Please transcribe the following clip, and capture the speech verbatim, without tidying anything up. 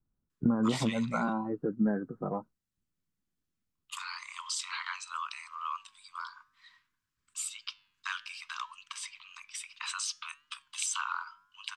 ما دي حاجات بقى عايزة دماغ بصراحة. هي بصي حاجة عايزة روقان، ولو انت بيجي معاها سيك تلج كده، او انت سيك انك سيك احساس ب- ب- بالسقعة وانت